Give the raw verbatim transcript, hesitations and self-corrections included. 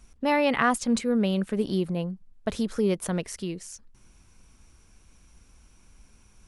Marian asked him to remain for the evening, but he pleaded some excuse.